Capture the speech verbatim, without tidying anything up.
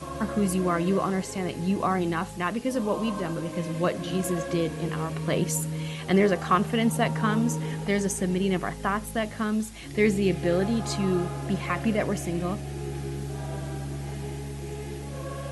for whose you are, you will understand that you are enough, not because of what we've done, but because of what Jesus did in our place. And there's a confidence that comes, there's a submitting of our thoughts that comes, there's the ability to be happy that we're single,